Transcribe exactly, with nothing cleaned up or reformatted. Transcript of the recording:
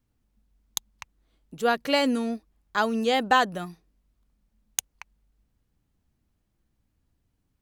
Juaklenu au nyi badon.